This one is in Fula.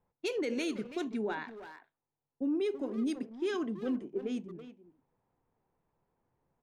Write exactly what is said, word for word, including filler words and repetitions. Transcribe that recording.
inde leydi Côte d'Ivoire ummi ko ñiɓi kewɗi gonɗi e leydi ndi